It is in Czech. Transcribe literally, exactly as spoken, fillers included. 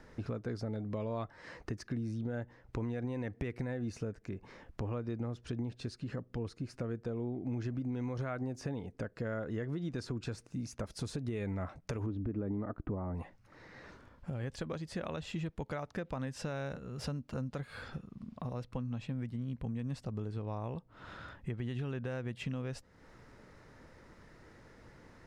V letech zanedbalo a teď sklízíme poměrně nepěkné výsledky. Pohled jednoho z předních českých a polských stavitelů může být mimořádně cenný. Tak jak vidíte současný stav? Co se děje na trhu s bydlením aktuálně? Je třeba říci, Aleši, že po krátké panice se ten trh, alespoň v našem vidění, poměrně stabilizoval. Je vidět, že lidé většinově